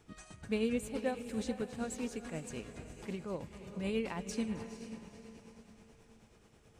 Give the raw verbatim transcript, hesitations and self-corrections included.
매일 새벽 두 시부터 세 시까지, 그리고 매일 아침